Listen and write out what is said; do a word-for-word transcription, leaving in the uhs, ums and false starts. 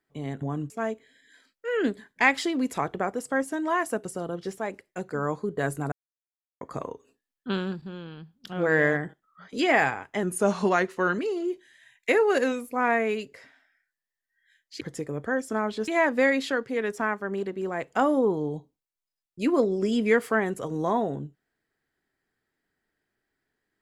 And one's like, hmm, actually, we talked about this person last episode of just like a girl who does not have a code. Mm-hmm. Oh, where, yeah. yeah. And so, like, for me, it was like, she particular person, I was just, yeah, very short period of time for me to be like, oh, you will leave your friends alone